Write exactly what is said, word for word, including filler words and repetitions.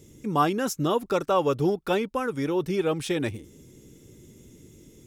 Minus નવ કરતા વધુ કંઈ પણ વિરોધી રમશે નહીં.